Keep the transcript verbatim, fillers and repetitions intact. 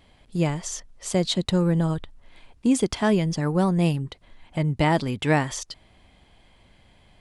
"Yes," said Chateau Renaud, "these Italians are well named and badly dressed."